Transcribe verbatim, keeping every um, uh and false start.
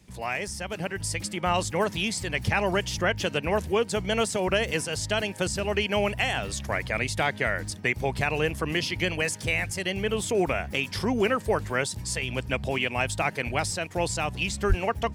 Flies seven hundred sixty miles northeast in a cattle-rich stretch of the North Woods of Minnesota is a stunning facility known as Tri-County Stockyards. They pull cattle in from Michigan, Wisconsin, and Minnesota. A true winter fortress, same with Napoleon Livestock in west central, southeastern North Dakota.